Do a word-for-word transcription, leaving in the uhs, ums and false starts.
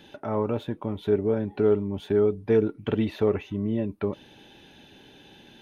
Ahora se conserva dentro del Museo del Risorgimento.